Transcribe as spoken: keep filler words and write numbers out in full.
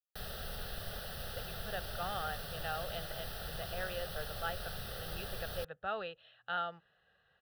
that you could have gone, you know, and, and the areas or the life of the music of David Bowie. Um,